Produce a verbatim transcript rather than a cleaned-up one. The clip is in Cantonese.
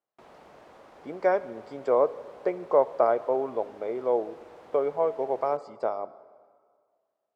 點解唔見咗汀角大埔龍尾路對開嗰個巴士站？